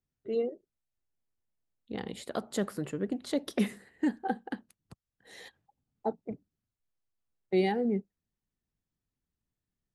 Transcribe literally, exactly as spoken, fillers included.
diye. Yani işte atacaksın çöpe gidecek. At- Yani